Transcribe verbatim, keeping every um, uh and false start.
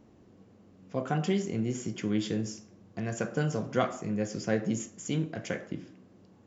for countries in these situations an acceptance of drugs in their societies seem attractive